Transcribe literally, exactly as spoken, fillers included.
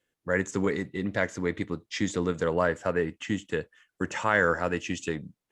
right? It's the way it impacts the way people choose to live their life, how they choose to retire, how they choose to